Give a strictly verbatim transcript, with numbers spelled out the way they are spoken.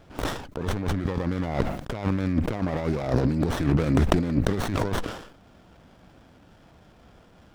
Por eso hemos invitado también a Carmen Cámara y a Domingo Silvén, que tienen tres hijos